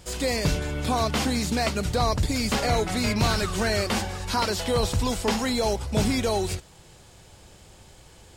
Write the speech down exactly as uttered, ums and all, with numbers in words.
Skin, palm trees, Magnum, Dom P's, L V monograms. Hottest girls flew from Rio, mojitos.